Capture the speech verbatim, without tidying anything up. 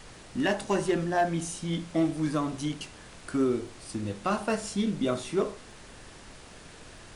La troisième lame ici, on vous indique que ce n'est pas facile, bien sûr.